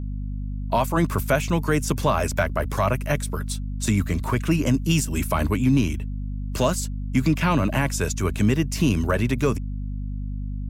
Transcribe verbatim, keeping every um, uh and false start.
Offering professional-grade supplies backed by product experts so you can quickly and easily find what you need. Plus, you can count on access to a committed team ready to go.